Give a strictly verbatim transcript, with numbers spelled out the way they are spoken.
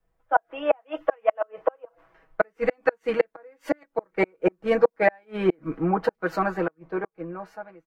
Sofía, Víctor y al auditorio. Presidenta, si le parece, porque entiendo que hay muchas personas del auditorio que no saben